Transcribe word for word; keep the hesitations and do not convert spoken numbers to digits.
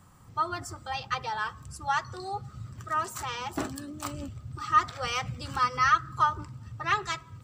Power supply adalah suatu proses hardware di mana perangkat